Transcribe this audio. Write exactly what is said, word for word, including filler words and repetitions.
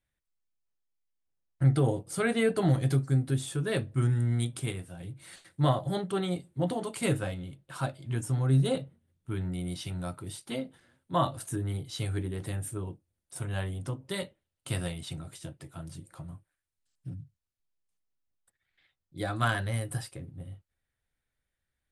うんと、それで言うともう江戸くんと一緒で文に経済。まあ本当にもともと経済に入るつもりで文にに進学して、まあ普通に新振りで点数をそれなりに取って経済に進学しちゃって感じかな。うん。いやまあね、確かにね。